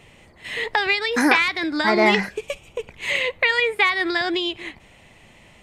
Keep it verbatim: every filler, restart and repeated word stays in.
A really sad and lonely. Really sad and lonely